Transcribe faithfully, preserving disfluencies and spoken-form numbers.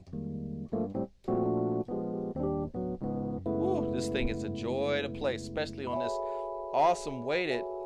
Ooh, this thing is a joy to play, especially on this awesome weighted